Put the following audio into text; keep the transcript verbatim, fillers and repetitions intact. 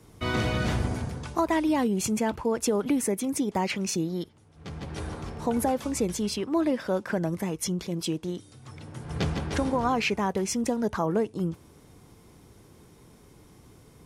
澳大利亚与新加坡就绿色经济达成协议。洪灾风险继续，莫雷河可能在今天决堤。中共二十大对新疆的讨论引